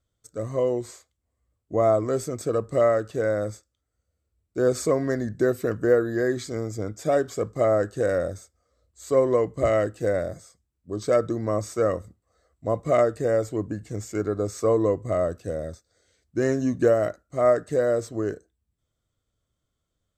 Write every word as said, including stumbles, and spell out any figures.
the host, while I listen to the podcast, there's so many different variations and types of podcasts, solo podcasts, which I do myself. My podcast would be considered a solo podcast. Then you got podcasts with